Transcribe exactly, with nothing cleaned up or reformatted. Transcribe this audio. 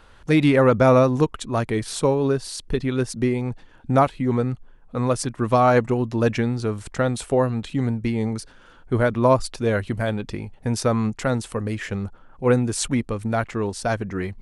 Lady Arabella looked like a soulless, pitiless being, not human, unless it revived old legends of transformed human beings who had lost their humanity in some transformation or in the sweep of natural savagery.